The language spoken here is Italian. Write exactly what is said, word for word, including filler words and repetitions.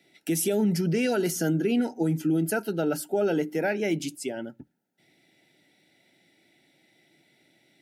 che sia un giudeo alessandrino o influenzato dalla scuola letteraria egiziana.